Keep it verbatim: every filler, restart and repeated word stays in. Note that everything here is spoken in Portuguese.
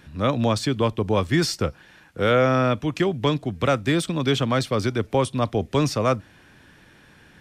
né? O Moacir do Alto Boa Vista, é, porque o Banco Bradesco não deixa mais fazer depósito na poupança lá.